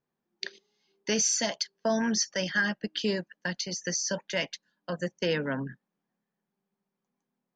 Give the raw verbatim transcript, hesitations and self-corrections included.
This set forms the hypercube that is the subject of the theorem.